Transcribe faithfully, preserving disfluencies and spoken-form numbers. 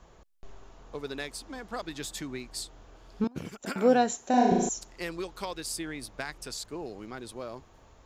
over the next, man, probably just two weeks. Вы расстались. And we'll call this series Back to School. We might as well.